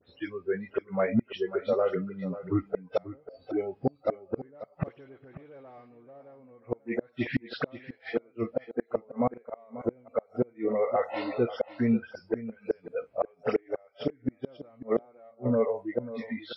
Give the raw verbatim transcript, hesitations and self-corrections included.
susținut venituri mai mici decât salariul minim brut pentru primul punct. Al doilea face referire la anularea unor obligații fiscale și rezultate calculate ca încadrării unor activități fiind de al treilea aspect vizează anularea unor obligații fiscale